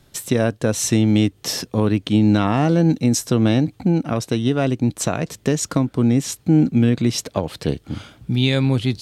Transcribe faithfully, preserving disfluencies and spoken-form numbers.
ist ja, dass Sie mit originalen Instrumenten aus der jeweiligen Zeit des Komponisten möglichst auftreten. Wir musizieren